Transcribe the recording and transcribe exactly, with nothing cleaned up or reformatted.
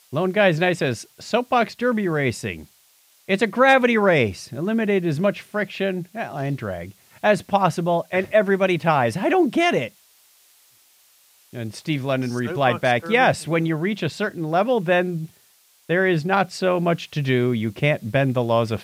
Lone Guy's Nice says, Soapbox Derby Racing. It's a gravity race. Eliminate as much friction and drag as possible, and everybody ties. I don't get it. And Steve Lennon replied back, yes, when you reach a certain level, then there is not so much to do. You can't bend the laws of